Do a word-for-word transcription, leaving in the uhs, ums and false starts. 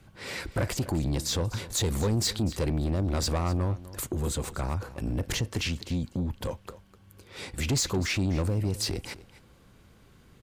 Praktikují něco, co je vojenským termínem nazváno v uvozovkách nepřetržitý útok. Vždy zkouší nové věci.